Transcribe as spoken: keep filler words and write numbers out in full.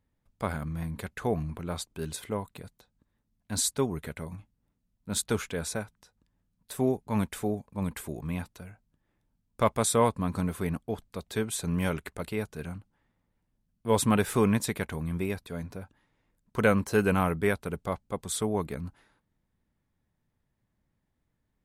hem med en kartong på lastbilsflaket. En stor kartong. Den största jag sett. Två gånger två gånger två meter. Pappa sa att man kunde få in åttatusen mjölkpaket i den. Vad som hade funnits i kartongen vet jag inte. På den tiden arbetade pappa på sågen.